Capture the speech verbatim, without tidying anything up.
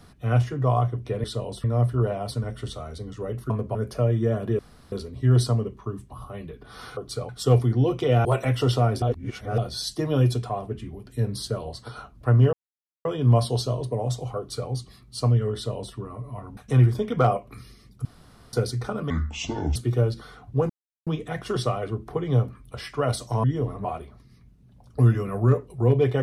Ask your doc if getting cells off your ass and exercising is right for you. I'm going to tell you, yeah, it is. And here's some of the proof behind it. So if we look at what exercise does, stimulates autophagy within cells, primarily in muscle cells, but also heart cells, some of the other cells throughout our. And if you think about this, it kind of makes sense because when we exercise, we're putting a, a stress on you and our body. We're doing aerobic